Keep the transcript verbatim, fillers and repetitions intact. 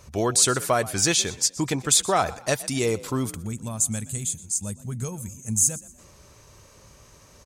Board-certified physicians who can prescribe F D A-approved weight loss medications like Wegovy and Zep.